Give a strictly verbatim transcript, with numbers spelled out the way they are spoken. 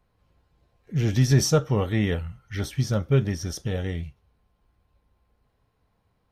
Je disais ça pour rire, je suis un peu désespéré.